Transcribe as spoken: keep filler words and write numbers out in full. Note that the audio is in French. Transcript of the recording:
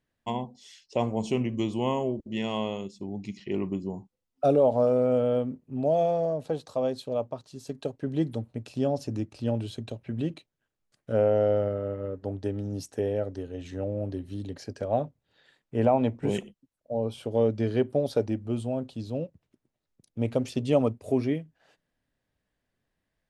Hein, c'est en fonction du besoin ou bien euh, c'est vous qui créez le besoin? Alors, euh, moi, en fait, je travaille sur la partie secteur public. Donc, mes clients, c'est des clients du secteur public. Euh, donc des ministères, des régions, des villes, et cetera. Et là, on est plus Oui, euh, sur euh, des réponses à des besoins qu'ils ont. Mais comme je t'ai dit, en mode projet.